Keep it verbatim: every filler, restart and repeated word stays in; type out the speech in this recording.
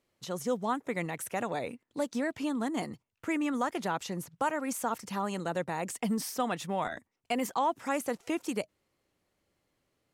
you'll want for your next getaway, like European linen, premium luggage options, buttery soft Italian leather bags, and so much more. And is all priced at fifty to